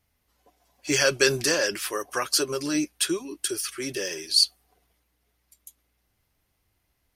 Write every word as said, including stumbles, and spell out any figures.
He had been dead for approximately two to three days.